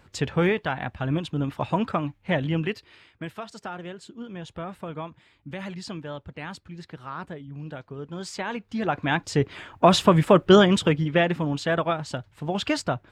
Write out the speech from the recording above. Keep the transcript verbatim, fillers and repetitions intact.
Ted Hui, der er parlamentsmedlem fra Hongkong, her lige om lidt. Men først starter vi altid ud med at spørge folk om, hvad har ligesom været på deres politiske radar i ugen, der er gået. Noget særligt, de har lagt mærke til, også for at vi får et bedre indtryk i, hvad er det for nogle sager, der rører sig for vores gæster.